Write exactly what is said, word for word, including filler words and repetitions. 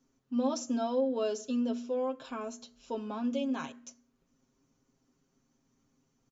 More snow was in the forecast for Monday night.